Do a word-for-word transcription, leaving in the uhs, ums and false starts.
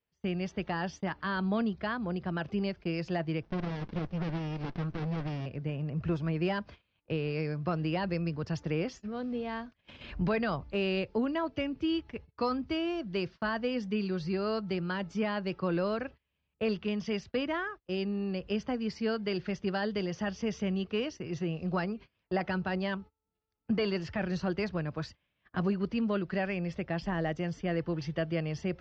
en este cas, a Mònica, Mònica Martínez, que és la directora creativa de la campanya de, de Plus Media. Eh, bon dia, benvinguts als tres. Bon dia. Bueno, eh, un autèntic conte de fades, d'il·lusió, de màgia, de color, el que ens espera en esta edició del Festival de les Arts Escèniques, enguany la campanya de les Carnestoltes. Bueno, pues ha volgut involucrar en este cas a l'agència de publicitat Dianese